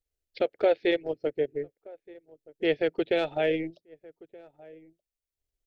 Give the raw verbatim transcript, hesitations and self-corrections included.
सबका सेम हो सके फिर, सबका सेम हो सके, ऐसे कुछ है हाई, ऐसे कुछ है हाई।